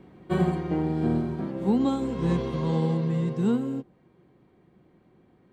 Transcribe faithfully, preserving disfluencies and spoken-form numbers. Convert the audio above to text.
Vous m'avez promis de